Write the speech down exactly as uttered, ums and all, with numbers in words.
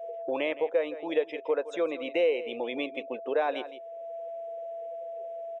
Un'epoca in cui la circolazione di idee e di movimenti culturali